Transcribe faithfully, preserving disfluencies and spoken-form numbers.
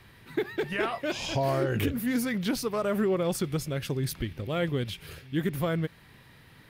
Yep. Hard. Confusing just about everyone else who doesn't actually speak the language. You can find me